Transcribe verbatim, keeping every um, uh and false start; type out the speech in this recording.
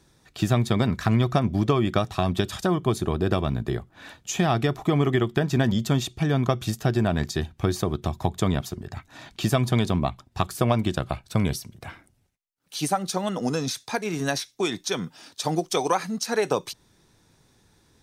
기상청은 강력한 무더위가 다음 주에 찾아올 것으로 내다봤는데요. 최악의 폭염으로 기록된 지난 이천십팔 년과 비슷하진 않을지 벌써부터 걱정이 앞섭니다. 기상청의 전망 박성환 기자가 정리했습니다. 기상청은 오는 십팔 일이나 십구 일쯤 전국적으로 한 차례 더 비...